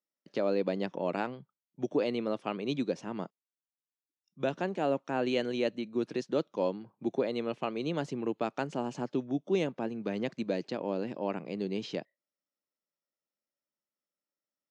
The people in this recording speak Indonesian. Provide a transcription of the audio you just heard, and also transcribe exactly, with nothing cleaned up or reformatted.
oleh banyak orang, buku Animal Farm ini juga sama. Bahkan kalau kalian lihat di goodreads dot com, buku Animal Farm ini masih merupakan salah satu buku yang paling banyak dibaca oleh orang Indonesia.